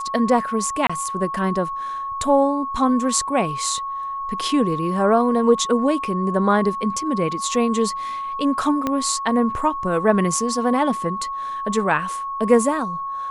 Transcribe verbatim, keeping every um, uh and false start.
and decorous guests with a kind of tall, ponderous grace, peculiarly her own, and which awakened in the mind of intimidated strangers incongruous and improper reminiscences of an elephant, a giraffe, a gazelle,